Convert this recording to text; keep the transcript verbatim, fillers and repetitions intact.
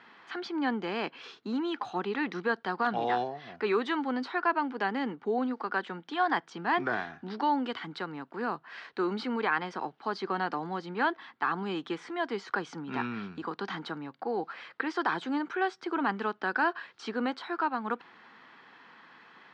삼십 년대에 이미 거리를 누볐다고 합니다. 어. 그러니까 요즘 보는 철가방보다는 보온 효과가 좀 뛰어났지만 네. 무거운 게 단점이었고요. 또 음식물이 안에서 엎어지거나 넘어지면 나무에 이게 스며들 수가 있습니다. 음. 이것도 단점이었고 그래서 나중에는 플라스틱으로 만들었다가 지금의 철가방으로